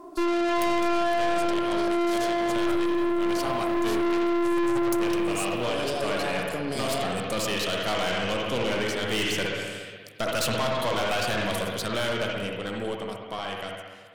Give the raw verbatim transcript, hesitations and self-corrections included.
Tässä on pakko olla jotain semmoista, että kun sä löydät niin kuin ne muutamat paikat,